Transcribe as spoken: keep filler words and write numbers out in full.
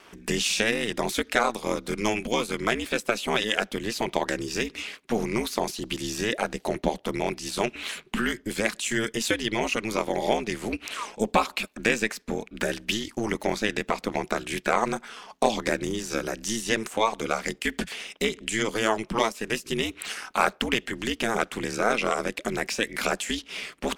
déchets et dans ce cadre, de nombreuses manifestations et ateliers sont organisés pour nous sensibiliser à des comportements, disons, plus vertueux. Et ce dimanche, nous avons rendez-vous au Parc des Expos d'Albi où le conseil départemental du Tarn organise la dixième foire de la récup et du réemploi. C'est destiné à tous les publics, hein, à tous les âges, avec un accès gratuit pour